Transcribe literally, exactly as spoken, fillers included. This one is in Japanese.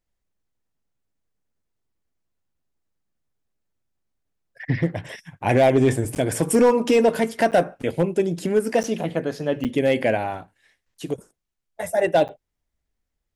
あるあるですね。なんか卒論系の書き方って本当に気難しい書き方しないといけないから、結構、返された。